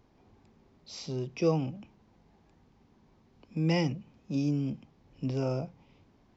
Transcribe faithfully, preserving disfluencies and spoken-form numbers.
使用 man in the